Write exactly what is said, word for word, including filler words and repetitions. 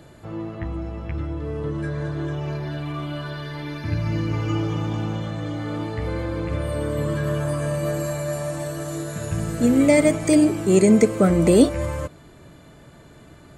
இல்லறத்தில் இருந்து கொண்டே